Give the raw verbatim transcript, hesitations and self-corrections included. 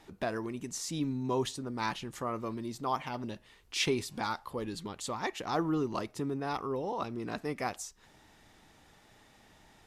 better when he can see most of the match in front of him and he's not having to chase back quite as much. So I actually, I really liked him in that role. I mean, I think that's,